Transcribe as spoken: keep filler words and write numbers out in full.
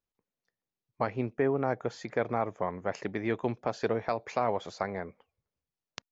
Mae hi'n byw'n agos i Gaernarfon, felly bydd hi o gwmpas i roi help llaw os oes angen.